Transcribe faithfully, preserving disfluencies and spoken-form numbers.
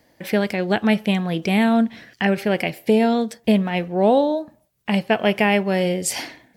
I feel like I let my family down. I would feel like I failed in my role. I felt like I was